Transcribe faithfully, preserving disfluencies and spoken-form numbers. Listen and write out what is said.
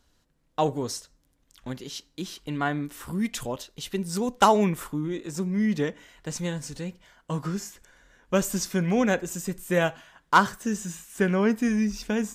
August. Und ich, ich in meinem Frühtrott, ich bin so down früh, so müde, dass ich mir dann so denke, August, was ist das für ein Monat? Ist es jetzt der achte, ist es der neunte, ich weiß